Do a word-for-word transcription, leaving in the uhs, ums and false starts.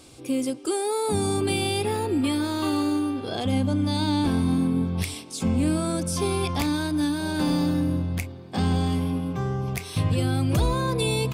그저 꿈이라면 whatever now 중요치 않아. I 영원히